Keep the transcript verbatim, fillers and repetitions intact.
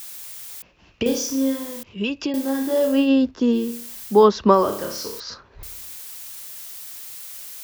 Песня «Вите надо выйти», босс молокосос.